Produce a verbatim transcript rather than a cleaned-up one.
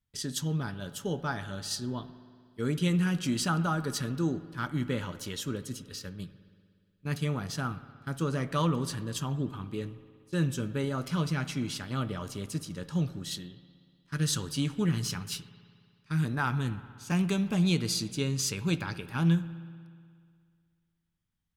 是充满了挫败和失望。有一天，他沮丧到一个程度，他预备好结束了自己的生命。那天晚上，他坐在高楼层的窗户旁边，正准备要跳下去，想要了结自己的痛苦时，他的手机忽然响起。他很纳闷，三更半夜的时间，谁会打给他呢？